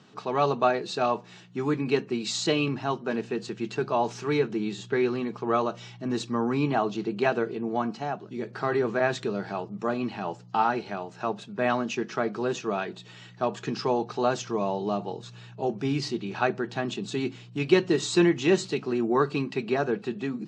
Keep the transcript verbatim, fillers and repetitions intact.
Chlorella by itself, you wouldn't get the same health benefits if you took all three of these, spirulina, chlorella, and this marine algae together in one tablet. You got cardiovascular health, brain health, eye health, helps balance your triglycerides, helps control cholesterol levels, obesity, hypertension. So you, you get this synergistically working together to do